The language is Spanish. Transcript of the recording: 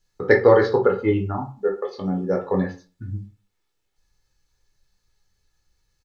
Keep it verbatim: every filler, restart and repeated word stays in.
detectores tu perfil, ¿no? De personalidad con esto. Ujú.